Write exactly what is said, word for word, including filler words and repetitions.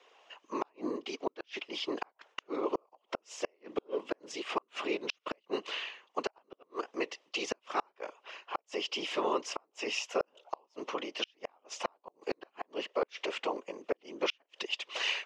Meinen die unterschiedlichen Akteure auch dasselbe, wenn sie von Frieden sprechen? Unter anderem mit dieser Frage hat sich die fünfundzwanzigste Außenpolitische Jahrestagung in der Heinrich-Böll-Stiftung in Berlin beschäftigt.